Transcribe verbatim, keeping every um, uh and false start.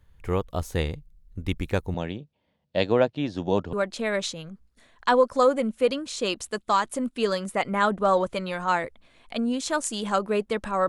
ভিতৰত আছে দীপিকা কুমাৰী, এগৰাকী যুৱ you are cherishing. I will clothe in fitting shapes the thoughts and feelings that now dwell within your heart, and you shall see how great their power